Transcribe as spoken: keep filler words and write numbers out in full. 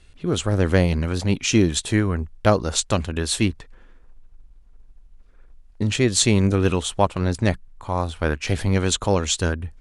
He was rather vain of his neat shoes, too, and doubtless stunted his feet. And she had seen the little spot on his neck caused by the chafing of his collar stud.